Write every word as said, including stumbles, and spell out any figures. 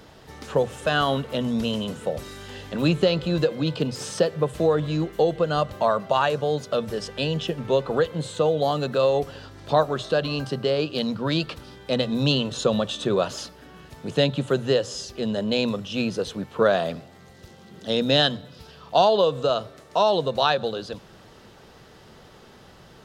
profound and meaningful. And we thank you that we can set before you, open up our Bibles of this ancient book written so long ago, part we're studying today in Greek, and it means so much to us. We thank you for this. In the name of Jesus, we pray. Amen. All of the, all of the Bible is important.